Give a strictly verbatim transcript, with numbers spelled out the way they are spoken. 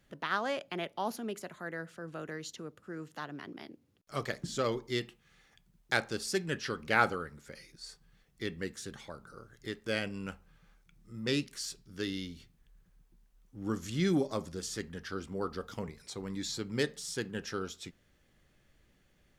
the ballot, and it also makes it harder for voters to approve that amendment. Okay, so it, at the signature gathering phase, it makes it harder. It then makes the review of the signatures more draconian. So when you submit signatures to